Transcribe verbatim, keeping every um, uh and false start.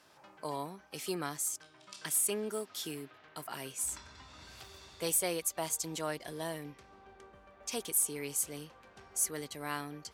Or, if you must, a single cube of ice. They say it's best enjoyed alone. Take it seriously, swill it around,